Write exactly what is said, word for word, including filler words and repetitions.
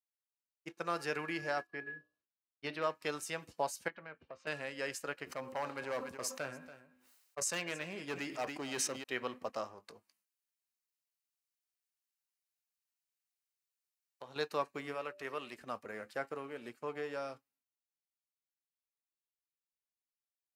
कितना जरूरी है आपके लिए। ये जो आप कैल्शियम फॉस्फेट में फंसे हैं या इस तरह के कंपाउंड में जो आप फंसते हैं, फंसेंगे नहीं यदि आपको ये सब टेबल पता हो तो। पहले तो आपको ये वाला टेबल लिखना पड़ेगा। क्या करोगे, लिखोगे या